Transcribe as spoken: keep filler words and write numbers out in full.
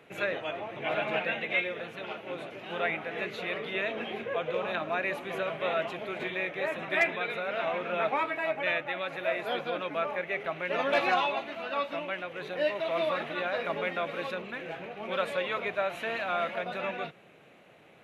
हमारा जो technical evidence है वो पूरा इंटेलिजेंस शेयर किया है और दोनों हमारे एसपी साहब चित्तूर जिले के संदीप कुमार सर और अपने देवास जिला एसपी दोनों बात करके कंबाइंड ऑपरेशन को कंबाइंड ऑपरेशन को कॉल फॉर किया है। कंबाइंड ऑपरेशन में पूरा सहयोगिता से कंजरों को